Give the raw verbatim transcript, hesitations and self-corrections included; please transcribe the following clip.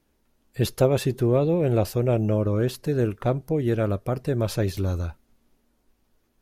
Estaba situado en la zona noroeste del campo y era la parte más aislada.